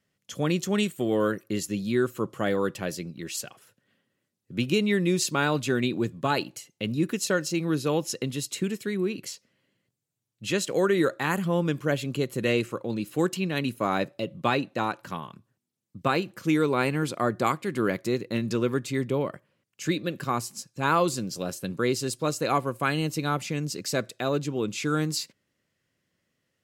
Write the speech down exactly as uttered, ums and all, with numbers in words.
twenty twenty-four is the year for prioritizing yourself. Begin your new smile journey with Byte, and you could start seeing results in just two to three weeks. Just order your at-home impression kit today for only fourteen ninety-five at byte dot com. Byte clear aligners are doctor-directed and delivered to your door. Treatment costs thousands less than braces, plus they offer financing options, accept eligible insurance.